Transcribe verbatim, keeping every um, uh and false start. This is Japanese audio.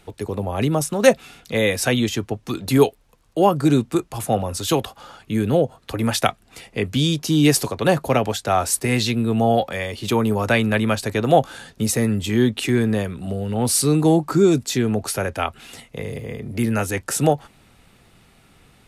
ってこともありますので、えー、最優秀ポップデュオオアグループパフォーマンス賞というのを取りました。えー、ビーティーエス とかとねコラボしたステージングも、えー、非常に話題になりましたけども、にせんじゅうきゅうねんものすごく注目された、えー、リルナズ X も